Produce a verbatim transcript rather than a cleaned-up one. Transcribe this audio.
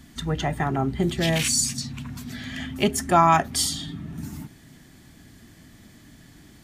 which I found on Pinterest. It's got